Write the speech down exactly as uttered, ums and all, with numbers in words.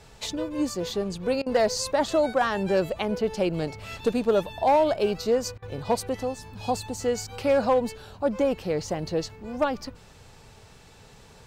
Professional musicians bringing their special brand of entertainment to people of all ages in hospitals, hospices, care homes or daycare centres right across